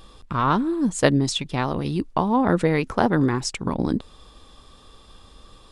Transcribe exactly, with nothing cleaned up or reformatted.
"Ah," said Mister Galloway, "you are very clever, Master Roland."